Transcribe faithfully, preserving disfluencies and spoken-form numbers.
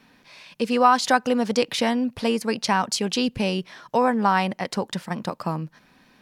If you are struggling with addiction, please reach out to your G P or online at talk to frank dot com.